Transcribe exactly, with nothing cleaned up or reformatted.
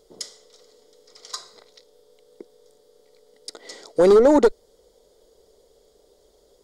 When you load a